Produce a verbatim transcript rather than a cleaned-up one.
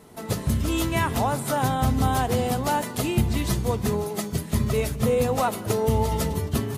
Minha rosa amarela que desfolhou, perdeu a cor.